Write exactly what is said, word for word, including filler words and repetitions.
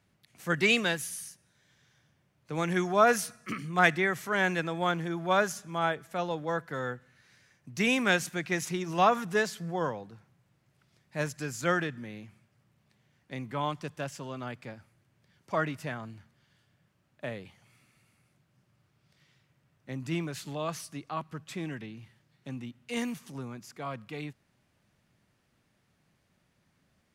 For Demas, the one who was my dear friend and the one who was my fellow worker, Demas, because he loved this world, has deserted me and gone to Thessalonica, party town A. And Demas lost the opportunity and the influence God gave